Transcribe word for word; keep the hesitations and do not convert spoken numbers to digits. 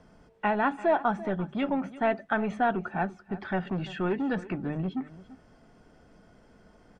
Erlasse aus der Regierungszeit Ammisaduqas betreffen die Schulden des gewöhnlichen